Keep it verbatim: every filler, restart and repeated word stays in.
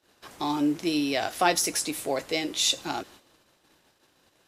on the uh, five sixty-fourth inch uh,